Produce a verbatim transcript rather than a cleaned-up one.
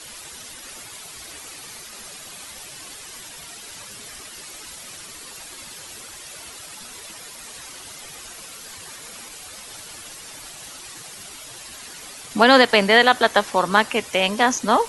Bueno, depende de la plataforma que tengas, ¿no?